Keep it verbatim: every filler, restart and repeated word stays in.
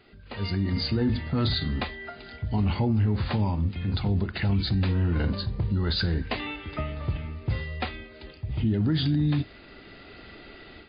as an enslaved person on Home Hill Farm in Talbot County, Maryland, U S A. He originally